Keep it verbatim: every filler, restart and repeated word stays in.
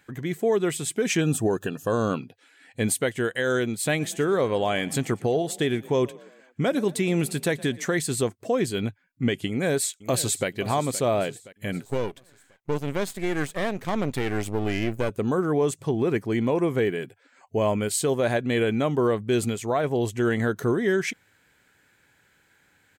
before their suspicions were confirmed. Inspector Aaron Sangster of Alliance Interpol stated, quote, medical teams detected traces of poison, making this a suspected homicide, end quote. Both investigators and commentators believe that the murder was politically motivated. While Miz Silva had made a number of business rivals during her career, she